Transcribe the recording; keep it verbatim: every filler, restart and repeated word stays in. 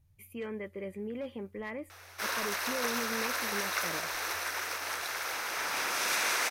edición de tres mil ejemplares apareció unos meses más tarde.